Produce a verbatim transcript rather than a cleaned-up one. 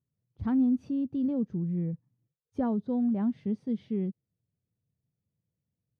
常年期第六主日，教宗良十四世